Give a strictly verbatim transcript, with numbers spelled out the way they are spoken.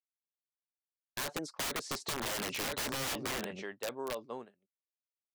Athens Cloud Assistant Manager, Cloud Manager Deborah Lonan.